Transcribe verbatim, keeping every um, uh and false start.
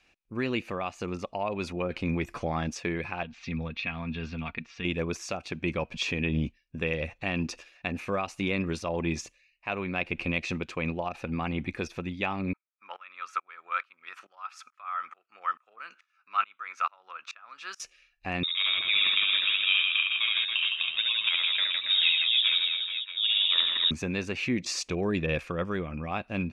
really for us, it was I was working with clients who had similar challenges, and I could see there was such a big opportunity there. And and for us, the end result is, how do we make a connection between life and money? Because for the young millennials that we're working with, life's far imp- more important. Money brings a whole lot of challenges. And and there's a huge story there for everyone, right? And